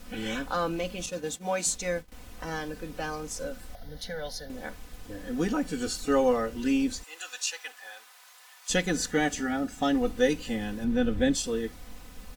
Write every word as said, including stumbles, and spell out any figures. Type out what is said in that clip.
Yeah. Um, making sure there's moisture and a good balance of materials in there. Yeah, and we like to just throw our leaves into the chicken pen. Chickens scratch around, find what they can, and then eventually